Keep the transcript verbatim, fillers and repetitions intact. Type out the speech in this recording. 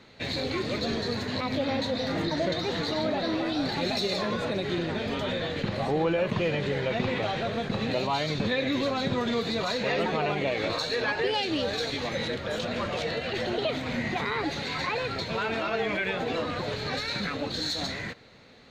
फूल है इसके नहीं लगेगा डलवाए नहीं थोड़ी होती है भाई खाना नहीं खाएगा